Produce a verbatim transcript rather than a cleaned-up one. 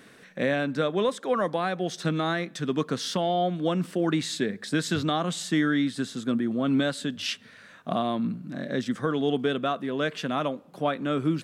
And, uh, well, let's go in our Bibles tonight to the book of Psalm one forty-six. This is not a series. This is going to be one message. Um, as you've heard a little bit about the election, I don't quite know who's